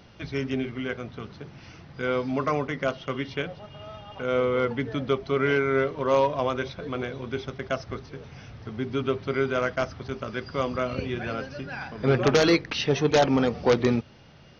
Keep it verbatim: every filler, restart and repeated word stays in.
সেই জিনিসগুলি এখন চলছে। মোটামুটি কাজ সবই শেষ। বিদ্যুৎ দপ্তরের ওরাও আমাদের মানে ওদের সাথে কাজ করছে। তো বিদ্যুৎ দপ্তরের যারা কাজ করছে তাদেরকেও আমরা ইয়ে জানাচ্ছি। টোটালি শেষ হতে আর মানে কয়দিন